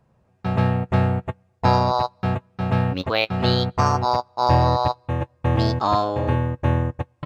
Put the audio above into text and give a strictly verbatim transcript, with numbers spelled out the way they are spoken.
おみこえみおおおみお